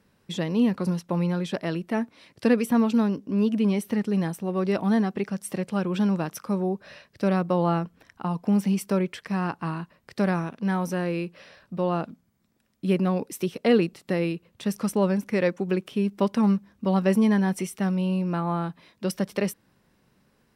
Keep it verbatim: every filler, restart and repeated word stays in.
ženy, ako sme spomínali, že elita, ktoré by sa možno nikdy nestretli na slobode. Ona napríklad stretla Ruženu Vackovú, ktorá bola kunsthistorička a ktorá naozaj bola jednou z tých elit tej Československej republiky. Potom bola väznená nacistami, mala dostať trest